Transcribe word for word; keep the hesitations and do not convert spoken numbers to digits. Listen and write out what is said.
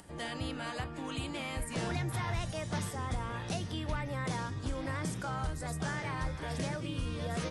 Tenim a la Polinèsia. Volem saber què passarà, ell qui guanyarà, i unes coses per altres deu dies.